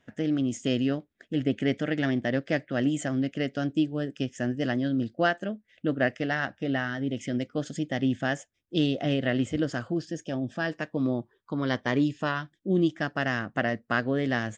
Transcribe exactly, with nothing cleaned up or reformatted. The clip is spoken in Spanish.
parte del ministerio el decreto reglamentario que actualiza un decreto antiguo que está desde el año dos mil cuatro, lograr que la, que la Dirección de Costos y Tarifas eh, eh, realice los ajustes que aún falta, como, como la tarifa única para, para el pago de las,